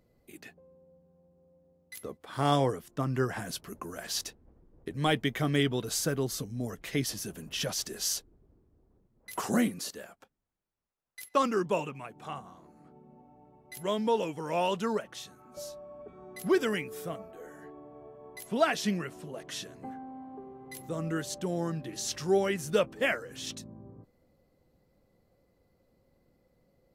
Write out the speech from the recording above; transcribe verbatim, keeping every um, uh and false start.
The power of Thunder has progressed. It might become able to settle some more cases of injustice. Crane Step. Thunderbolt of my palm. Rumble over all directions. Withering Thunder. Flashing Reflection. Thunderstorm destroys the perished.